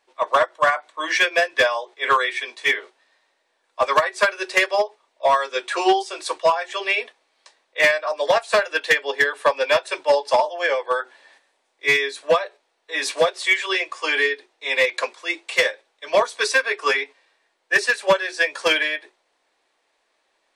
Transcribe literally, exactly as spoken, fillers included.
a RepRap Prusa Mendel Iteration two. On the right side of the table are the tools and supplies you'll need. And on the left side of the table here, from the nuts and bolts all the way over, is what is what's usually included in a complete kit. And more specifically, this is what is included